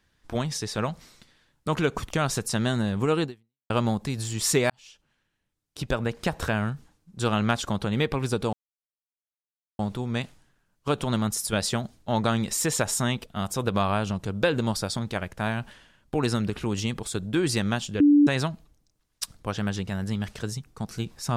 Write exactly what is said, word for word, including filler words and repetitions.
points, c'est selon. Donc, le coup de cœur cette semaine, vous l'aurez deviné, remonté du C H qui perdait quatre à un durant le match contre les Maple Leafs de Toronto, mais retournement de situation. On gagne six à cinq en tir de barrage, donc belle démonstration de caractère pour les hommes de Claude Julien pour ce deuxième match de la saison. Prochain match des Canadiens mercredi contre les Centres.